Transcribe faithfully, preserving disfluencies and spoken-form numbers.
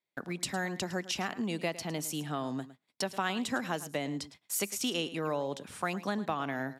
returned to her Chattanooga, Tennessee home to find her husband, sixty-eight-year-old Franklin Bonner,